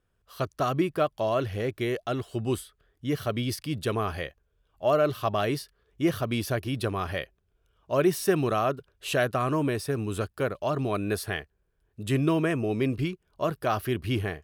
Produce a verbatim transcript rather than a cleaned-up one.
خطابی کا قول ہے کہ الخبث یہ خبیث کی جمع ہے اور الخبائث یہ خبیثہ کی جمع ہے اور اس سے مراد شیطانوں میں سے مذکر اور مؤنث ہیں، جنوں میں مومن بھی اور کافر بھی ہیں۔